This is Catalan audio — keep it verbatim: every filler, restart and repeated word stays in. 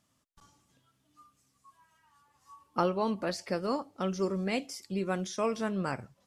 Al bon pescador, els ormeigs li van sols en mar.